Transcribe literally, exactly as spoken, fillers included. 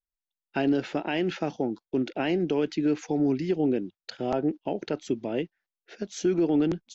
Eine Vereinfachung und eindeutige Formulierungen tragen auch dazu bei, Verzögerungen